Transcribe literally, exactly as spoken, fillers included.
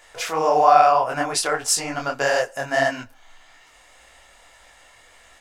for a little while, and then we started seeing him a bit, and then